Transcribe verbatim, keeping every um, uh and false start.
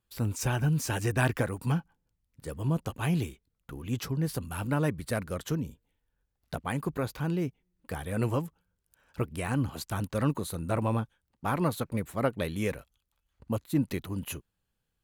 संसाधन साझेदारका रूपमा, जब म तपाईँले टोली छोड्ने सम्भावनालाई विचार गर्छु नि, तपाईँको प्रस्थानले कार्यानुभव र ज्ञान हस्तान्तरणको सन्दर्भमा पार्न सक्ने फरकलाई लिएर म चिन्तित हुन्छु।